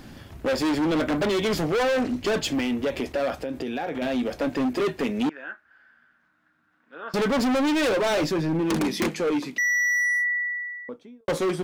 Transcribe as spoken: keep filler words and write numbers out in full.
La segunda, la campaña de Gears of War Judgment, ya que está bastante larga y bastante entretenida. Nos vemos en el próximo video. Bye, soy el mil dieciocho y si chido, soy su